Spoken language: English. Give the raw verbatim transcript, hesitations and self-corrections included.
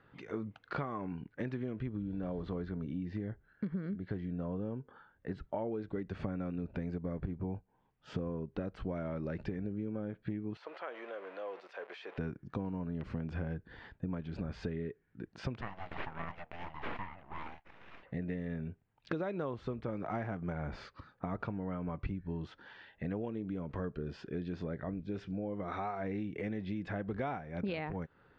come interviewing people you know is always gonna be easier mm-hmm. because you know them. It's always great to find out new things about people. So that's why I like to interview my people. Sometimes you never know the type of shit that's going on in your friend's head. They might just not say it. Sometimes, and then, because I know sometimes I have masks. I'll come around my peoples, and it won't even be on purpose. It's just like I'm just more of a high energy type of guy at yeah. that point.